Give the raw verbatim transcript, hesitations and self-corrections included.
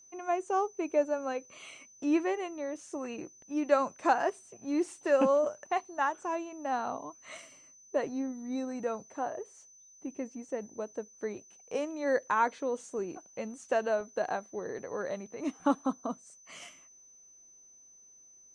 to myself because I'm like, even in your sleep, you don't cuss. You still, and that's how you know that you really don't cuss, because you said what the freak in your actual sleep instead of the F word or anything else.